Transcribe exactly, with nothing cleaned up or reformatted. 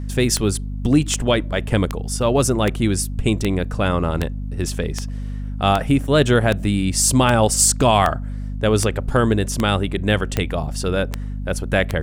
His face was bleached white by chemicals, so it wasn't like he was painting a clown on it, his face. Uh, Heath Ledger had the smile scar that was like a permanent smile he could never take off, so that that's what that character